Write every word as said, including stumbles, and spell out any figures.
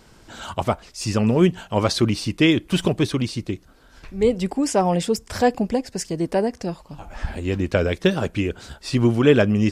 Enfin, s'ils en ont une, on va solliciter tout ce qu'on peut solliciter. Mais du coup, ça rend les choses très complexes parce qu'il y a des tas d'acteurs, quoi. Il y a des tas d'acteurs. Et puis, si vous voulez, l'administration